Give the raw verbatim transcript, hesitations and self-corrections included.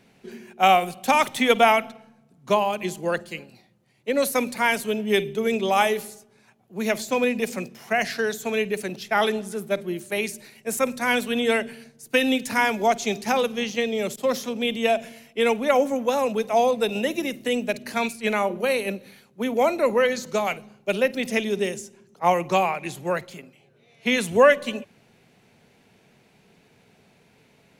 uh, talk to you about God is working. You know, sometimes when we are doing life, we have so many different pressures, so many different challenges that we face. And sometimes when you're spending time watching television, you know, social media, you know, we're overwhelmed with all the negative thing that comes in our way. And we wonder, where is God? But let me tell you this, our God is working. He is working.